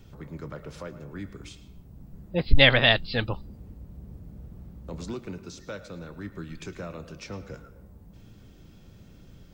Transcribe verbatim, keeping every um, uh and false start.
We can go back to fighting the Reapers. It's never that simple. I was looking at the specs on that Reaper you took out on Tuchanka.